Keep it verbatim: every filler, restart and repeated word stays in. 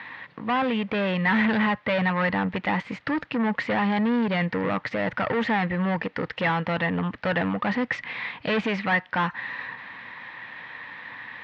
valideina lähetteinä voidaan pitää siis tutkimuksia ja niiden tuloksia, jotka useampi muukin tutkija on todennut todenmukaiseksi. Ei siis vaikka